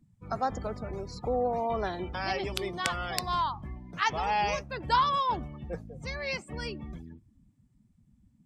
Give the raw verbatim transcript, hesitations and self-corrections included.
About to go to a new school and... Ah, you'll be not fine. Pull off. I Bye. don't want the dog! Seriously!